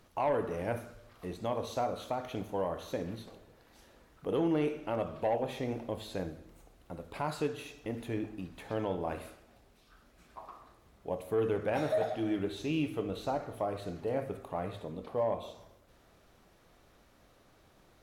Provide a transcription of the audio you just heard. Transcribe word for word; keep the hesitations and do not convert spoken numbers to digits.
Our death is not a satisfaction for our sins, but only an abolishing of sin and a passage into eternal life. What further benefit do we receive from the sacrifice and death of Christ on the cross?